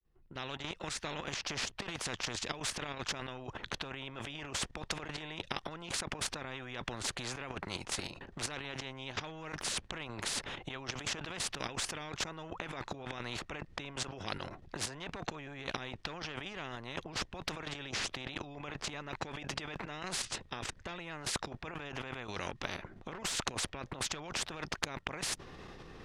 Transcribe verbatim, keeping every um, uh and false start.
Na lodi ostalo ešte štyridsaťšesť Austrálčanov, ktorým vírus potvrdili a o nich sa postarajú japonskí zdravotníci. V zariadení Howard Springs je už vyše dvesto Austrálčanov evakuovaných predtým z Wuhanu. Znepokojuje aj to, že v Iráne už potvrdili štyri úmrtia na covid devätnásť a v Taliansku prvé dve v Európe. Rusko s platnosťou od štvrtka prestalo